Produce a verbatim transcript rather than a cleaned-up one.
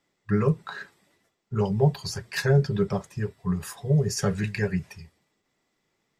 Bloch leur montre sa crainte de partir pour le front et sa vulgarité.